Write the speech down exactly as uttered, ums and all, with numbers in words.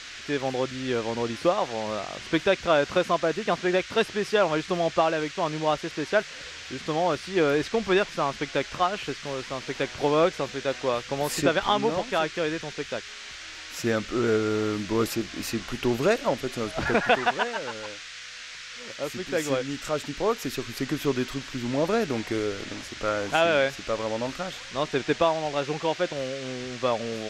C'était vendredi, euh, vendredi soir. Bon, un spectacle très, très sympathique, un spectacle très spécial. On va justement en parler avec toi, un humour assez spécial. Justement aussi, euh, est-ce qu'on peut dire que c'est un spectacle trash? Est-ce que c'est un spectacle provoque? C'est un spectacle quoi? Comment, si tu avais un mot pour caractériser ton spectacle? C'est un peu, euh, bon, c'est plutôt vrai en fait, c'est un spectacle plutôt vrai. Euh, c'est ni trash ni provoque, c'est c'est que sur des trucs plus ou moins vrais, donc euh, c'est pas, ah ouais, ouais. pas vraiment dans le trash. Non, c'était pas vraiment dans le trash. Donc en fait, on, on va, on